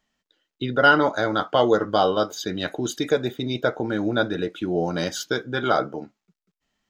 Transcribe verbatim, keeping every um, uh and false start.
Il brano è una power ballad semi-acustica definita come una delle più oneste dell'album.